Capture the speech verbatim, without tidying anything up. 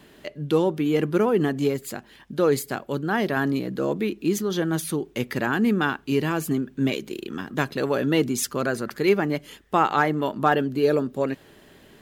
dobi, jer brojna djeca doista od najranije dobi izložena su ekranima i raznim medijima. Dakle, ovo je medijsko razotkrivanje, pa ajmo barem dijelom ponekad